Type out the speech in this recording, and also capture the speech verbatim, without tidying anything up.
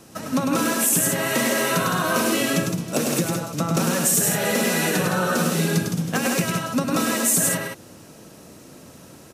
My mind set on you. I got my mind set on you. I got my mind set.